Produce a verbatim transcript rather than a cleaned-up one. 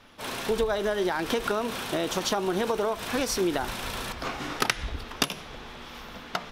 구조가 일어나지 않게끔 조치 한번 해보도록 하겠습니다.